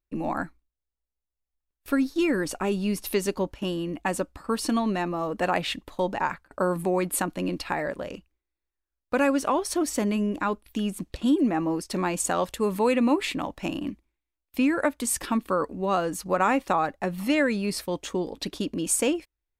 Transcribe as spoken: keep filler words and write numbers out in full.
anymore. For years, I used physical pain as a personal memo that I should pull back or avoid something entirely. But I was also sending out these pain memos to myself to avoid emotional pain. Fear of discomfort was what I thought a very useful tool to keep me safe